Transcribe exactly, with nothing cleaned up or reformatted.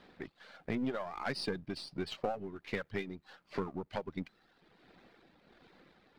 And, you know, I said this, this fall we were campaigning for Republican